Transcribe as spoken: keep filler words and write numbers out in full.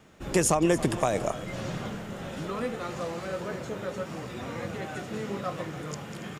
के सामने टिक पाएगा।